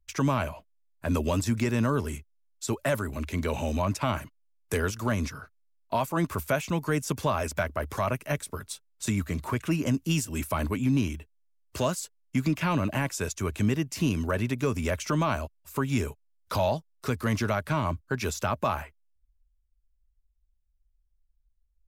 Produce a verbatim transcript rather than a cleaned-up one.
extra mile, and the ones who get in early so everyone can go home on time. There's Grainger, offering professional-grade supplies backed by product experts so you can quickly and easily find what you need. Plus, you can count on access to a committed team ready to go the extra mile for you. Call, click Grainger dot com, or just stop by.